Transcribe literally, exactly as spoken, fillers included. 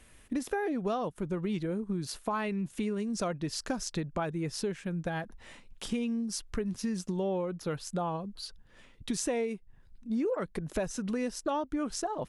It is very well for the reader whose fine feelings are disgusted by the assertion that kings, princes, lords are snobs, to say, "You are confessedly a snob yourself."